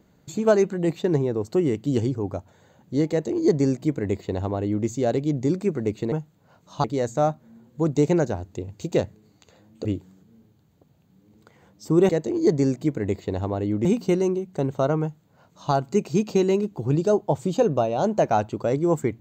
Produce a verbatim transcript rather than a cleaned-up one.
इसी वाली प्रेडिक्शन नहीं है दोस्तों ये कि यही होगा, ये कहते हैं कि ये दिल की प्रेडिक्शन है, हमारे यूडीसी आ रही की दिल की प्रेडिक्शन है, हाँ कि ऐसा वो देखना चाहते हैं, ठीक है। तो भी सूर्य कहते हैं कि ये दिल की प्रेडिक्शन है, हमारे यूडी ही खेलेंगे, कन्फर्म है, हार्दिक ही खेलेंगे, कोहली का ऑफिशियल बयान तक आ चुका है कि वो फिट